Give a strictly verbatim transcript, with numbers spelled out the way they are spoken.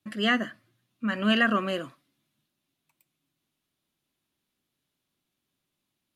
Criada, Manuela Romero.